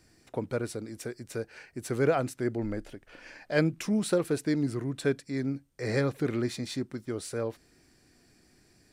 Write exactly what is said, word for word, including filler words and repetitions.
comparison. It's a it's a it's a very unstable metric. And true self-esteem is rooted in a healthy relationship with yourself.